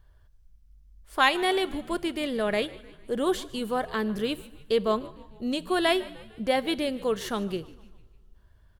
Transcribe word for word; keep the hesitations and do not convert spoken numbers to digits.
ফাইনালে ভূপতিদের লড়াই রুশ ইভর আন্দ্রিভ এবং নিকোলাই ডাভিডেঙ্কোর সঙ্গে।